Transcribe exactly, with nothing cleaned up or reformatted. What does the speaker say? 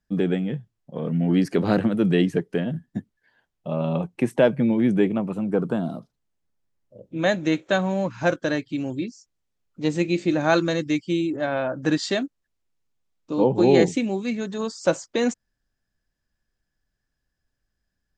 दे देंगे। और मूवीज के बारे में तो दे ही सकते हैं। अ, किस टाइप की मूवीज देखना पसंद करते हैं आप? मैं देखता हूँ हर तरह की मूवीज। जैसे कि फिलहाल मैंने देखी अ, दृश्यम। तो ओहो। कोई ऐसी मूवी हो जो सस्पेंस